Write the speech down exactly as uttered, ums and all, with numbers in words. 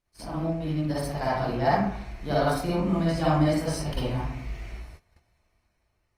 amb un mínim destacat a l'hivern, i a l'estiu només hi ha un mes de sequera.